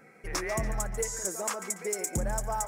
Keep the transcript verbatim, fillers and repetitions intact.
We all on my dick, cause I'ma be big. Whatever I